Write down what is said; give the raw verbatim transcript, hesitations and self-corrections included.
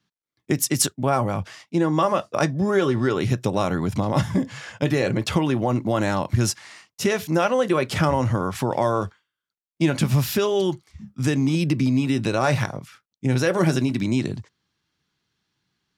It's, it's, wow, wow. You know, Mama, I really, really hit the lottery with Mama. I did. I mean, totally one, one out because Tiff, not only do I count on her for our, you know, to fulfill the need to be needed that I have, you know, because everyone has a need to be needed.